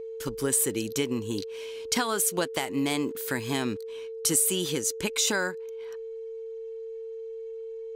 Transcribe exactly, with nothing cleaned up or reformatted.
publicity, didn't he? Tell us what that meant for him to see his picture